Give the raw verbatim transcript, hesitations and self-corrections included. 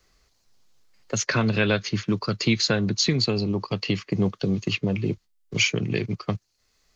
Das kann relativ lukrativ sein, beziehungsweise lukrativ genug, damit ich mein Leben schön leben kann.